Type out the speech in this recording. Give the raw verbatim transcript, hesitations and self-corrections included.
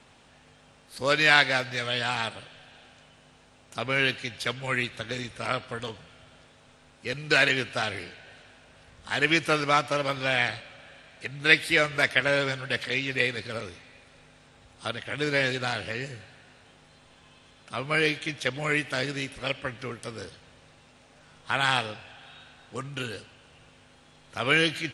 சோனியா காந்தி அவையார் தமிழுக்கு செம்மொழி தகுதி தரப்படும் என்று அறிவித்தார்கள். அறிவித்தது மாத்திரமல்ல, இன்றைக்கு அந்த கடிதம் என்னுடைய கையிலே இருக்கிறது. அவர் கடிதம் எழுதினார்கள், தமிழுக்கு செம்மொழி தகுதி தரப்பட்டு விட்டது. ஆனால் ஒன்று, தமிழுக்கு